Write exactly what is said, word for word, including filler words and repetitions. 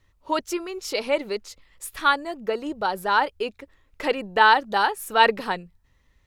ਹੋ ਚੀ ਮਿਨ ਸ਼ਹਿਰ ਵਿੱਚ ਸਥਾਨਕ ਗਲੀ ਬਾਜ਼ਾਰ ਇੱਕ ਖ਼ਰੀਦਦਾਰ ਦਾ ਸਵਰਗ ਹਨ।